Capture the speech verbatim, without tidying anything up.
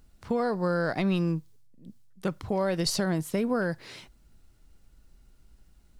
poor were, I mean, the poor, the servants, they were,